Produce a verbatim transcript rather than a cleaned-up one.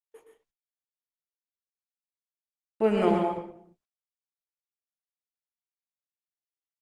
Pues no.